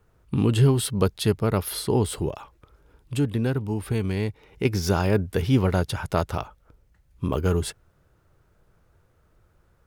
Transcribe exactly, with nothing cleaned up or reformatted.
مجھے اس بچے پر افسوس ہوا جو ڈنر بوفے میں ایک زائد دہی وڈا چاہتا تھا مگر اسے